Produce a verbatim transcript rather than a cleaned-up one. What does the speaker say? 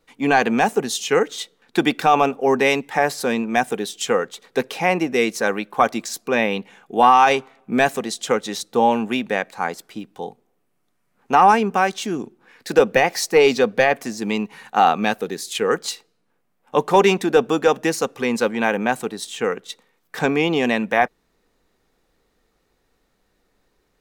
United Methodist Church. To become an ordained pastor in Methodist Church, the candidates are required to explain why Methodist churches don't rebaptize people. Now I invite you to the backstage of baptism in uh, Methodist Church. According to the Book of Disciplines of United Methodist Church, communion and baptism